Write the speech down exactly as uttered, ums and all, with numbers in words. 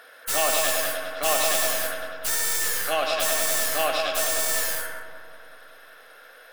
Caution, caution, caution, caution.